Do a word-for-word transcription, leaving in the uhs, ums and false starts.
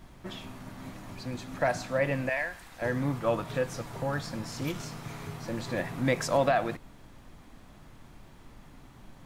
So I'm just press right in there. I removed all the pits, of course, and the seats. So I'm just gonna mix all that with